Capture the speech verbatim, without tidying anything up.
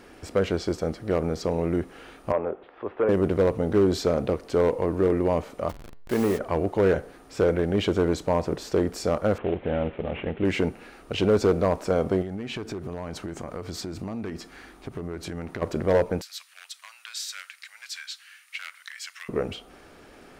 Special Assistant to Governor Sanwo-Olu on Sustainable Development Goals, uh, Doctor Ololuwafemi Awokoye, said the initiative is part of the state's uh, effort in financial inclusion. She noted that uh, the initiative aligns with our office's mandate to promote human capital development and support underserved communities through advocacy programs.